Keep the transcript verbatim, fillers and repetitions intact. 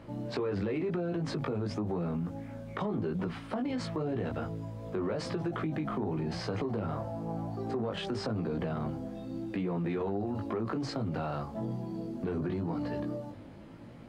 So as Ladybird and Suppose the Worm pondered the funniest word ever, the rest of the creepy crawlies settled down to watch the sun go down beyond the old broken sundial nobody wanted.